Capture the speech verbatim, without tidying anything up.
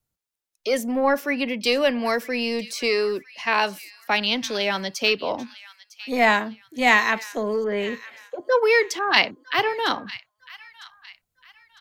is more for you to do and more for you to have financially on the table. Yeah, yeah, absolutely. It's a weird time. I don't know.